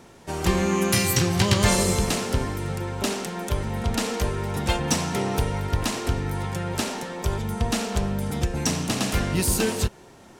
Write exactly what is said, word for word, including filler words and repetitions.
You search